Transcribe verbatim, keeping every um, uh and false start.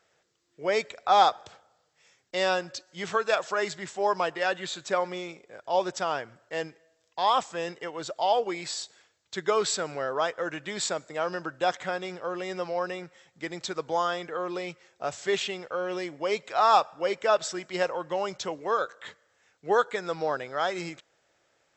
Wake up. And you've heard that phrase before. My dad used to tell me all the time. And often it was always to go somewhere, right? Or to do something. I remember duck hunting early in the morning, getting to the blind early, uh, fishing early. Wake up, wake up, sleepyhead, or going to work. Work in the morning, right? He